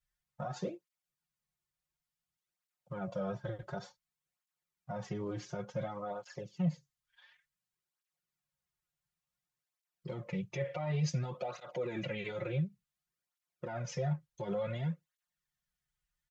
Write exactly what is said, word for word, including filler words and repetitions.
¿Así? Bueno, te voy a hacer caso. Así gusta más. Ok, ¿qué país no pasa por el río Rin? Francia, Polonia.